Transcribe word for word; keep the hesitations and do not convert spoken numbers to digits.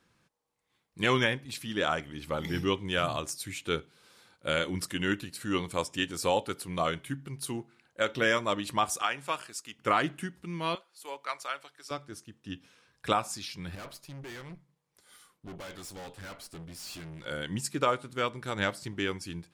Ja, unendlich viele eigentlich, weil wir würden ja als Züchter äh, uns genötigt fühlen, fast jede Sorte zum neuen Typen zu erklären. Aber ich mache es einfach. Es gibt drei Typen mal, so ganz einfach gesagt. Es gibt die klassischen Herbsthimbeeren, wobei das Wort Herbst ein bisschen äh, missgedeutet werden kann. Herbsthimbeeren sind